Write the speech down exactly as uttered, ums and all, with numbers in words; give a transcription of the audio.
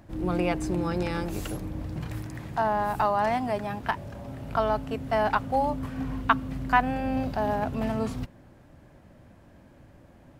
melihat semuanya gitu? Uh, awalnya nggak nyangka kalau kita aku akan uh, menelus